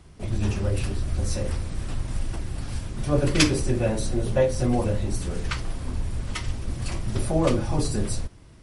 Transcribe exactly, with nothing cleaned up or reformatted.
Exaggerations, let's say. It was the biggest events in Uzbekistan modern history. The forum hosted